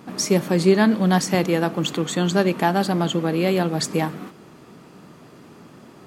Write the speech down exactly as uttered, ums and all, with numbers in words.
S'hi afegiren una sèrie de construccions dedicades a masoveria i al bestiar.